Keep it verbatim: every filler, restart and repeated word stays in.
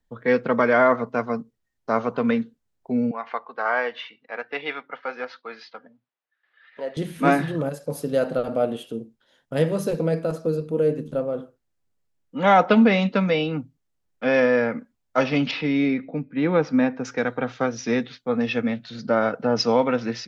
porque eu trabalhava, tava, tava também com a faculdade, era terrível para fazer as coisas também. É difícil Mas, demais conciliar trabalho e estudo. Mas e você, como é que tá as coisas por aí de trabalho? ah, também, também. É, a gente cumpriu as metas que era para fazer dos planejamentos da- das obras desse